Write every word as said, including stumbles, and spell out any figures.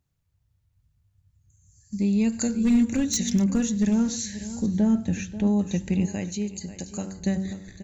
Да я как бы не против, но каждый раз куда-то что-то переходить, это как-то